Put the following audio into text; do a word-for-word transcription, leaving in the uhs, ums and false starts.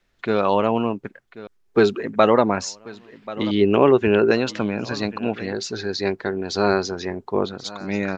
que ahora uno pues eh, valora más. Y no, los finales de años también se hacían como fiestas, se hacían carne asadas, se hacían cosas, comida.